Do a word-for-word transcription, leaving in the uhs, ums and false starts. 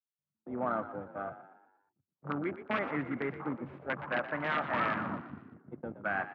You want to avoid that. Her weak point is you basically just stretch that thing out and it does that.